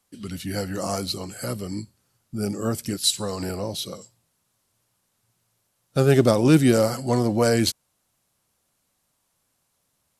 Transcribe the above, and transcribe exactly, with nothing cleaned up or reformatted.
But if you have your eyes on heaven, then earth gets thrown in also. I think about Olivia, one of the ways